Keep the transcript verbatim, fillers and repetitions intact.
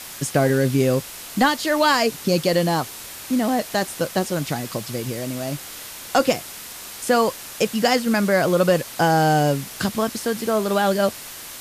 the starter review. Not sure why. Can't get enough. You know what? That's the, that's what I'm trying to cultivate here anyway. Okay. So if you guys remember a little bit, a uh, couple episodes ago, a little while ago,